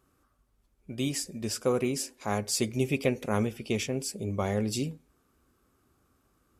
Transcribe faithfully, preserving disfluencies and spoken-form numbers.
These discoveries had significant ramifications in biology.